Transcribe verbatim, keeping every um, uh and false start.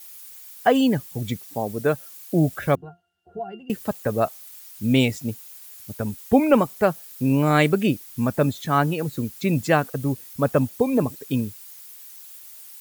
ꯑꯩꯅ ꯍꯧꯖꯤꯛ ꯐꯥꯎꯕꯗ ꯎꯈ꯭ꯔꯕ ꯈ꯭ꯋꯥꯏꯗꯒꯤ ꯐꯠꯇꯕ ꯃꯦꯁꯅꯤ꯫ ꯃꯇꯝ ꯄꯨꯝꯅꯃꯛꯇ ꯉꯥꯏꯕꯒꯤ ꯃꯇꯝ ꯁꯥꯡꯉꯤ ꯑꯃꯁꯨꯡ ꯆꯤꯟꯖꯥꯛ ꯑꯗꯨ ꯃꯇꯝ ꯄꯨꯝꯅꯃꯛꯇ ꯏꯪꯉꯤ꯫